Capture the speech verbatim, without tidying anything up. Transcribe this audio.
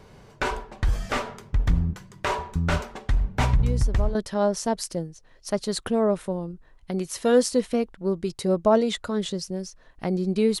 Use a volatile substance, such as chloroform, and its first effect will be to abolish consciousness and induce